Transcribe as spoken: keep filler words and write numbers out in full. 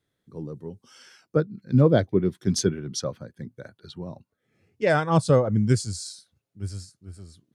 go liberal. But Novak would have considered himself, I think, that as well. Yeah, and also, I mean, this is this is this is